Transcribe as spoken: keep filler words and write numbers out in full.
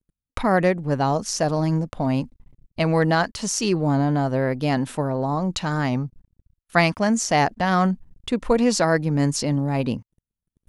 parted without settling the point, and were not to see one another again for a long time, Franklin sat down to put his arguments in writing.